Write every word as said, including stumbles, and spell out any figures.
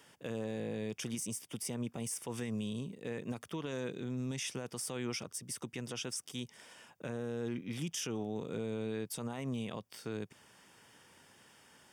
czyli z instytucjami państwowymi, na które, myślę, to sojusz arcybiskup Jędraszewski liczył co najmniej od